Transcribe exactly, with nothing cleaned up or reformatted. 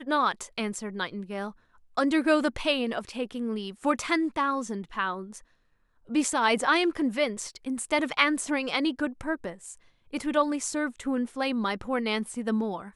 not, answered Nightingale, undergo the pain of taking leave for ten thousand pounds. Besides, I am convinced, instead of answering any good purpose, it would only serve to inflame my poor Nancy the more.